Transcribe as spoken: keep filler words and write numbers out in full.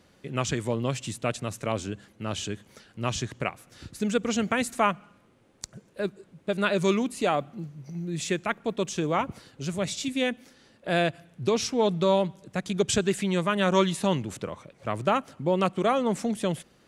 naszej wolności, stać na straży naszych, naszych praw. Z tym, że proszę Państwa, e, pewna ewolucja się tak potoczyła, że właściwie e, doszło do takiego przedefiniowania roli sądów trochę, prawda? Bo naturalną funkcją